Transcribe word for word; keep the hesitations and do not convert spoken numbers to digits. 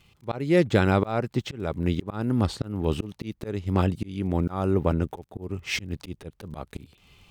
واریاہ جاناوار تہِ چھِ لَبنہٕ یِوان مثلن وۄزُل تیتر، ہمالیٲیی مونال، ونہٕ کۄکُر، شیٖنہٕ تیتر تہٕ باقی۔